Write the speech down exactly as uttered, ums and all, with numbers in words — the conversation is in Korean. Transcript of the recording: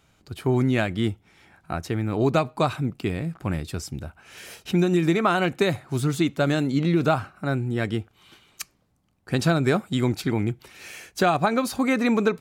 또 좋은 이야기, 아, 재미있는 오답과 함께 보내주셨습니다. 힘든 일들이 많을 때 웃을 수 있다면 인류다 하는 이야기 괜찮은데요? 이공칠공님. 자, 방금 소개해드린 분들